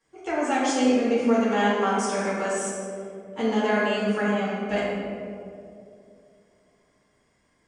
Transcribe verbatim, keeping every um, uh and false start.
I think there was actually, even before the Mad Monster, there was another name for him, but